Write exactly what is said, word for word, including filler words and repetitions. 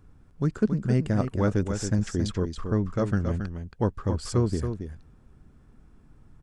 We couldn't make out whether the sentries were pro-government or pro-Soviet.